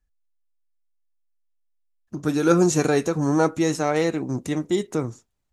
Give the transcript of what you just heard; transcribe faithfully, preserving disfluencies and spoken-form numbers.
Pues yo lo dejo encerradito como una pieza, a ver, un tiempito.